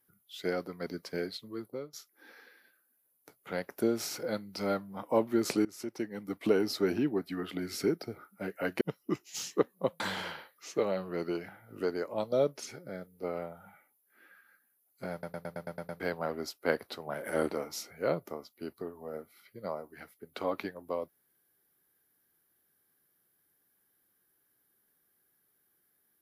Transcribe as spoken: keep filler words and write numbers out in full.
share the meditation with us, the practice, and I'm obviously sitting in the place where he would usually sit, I, I guess. so, so I'm very, very honored, and uh, and, and, and, and pay my respect to my elders. Yeah, those people who have, you know, we have been talking about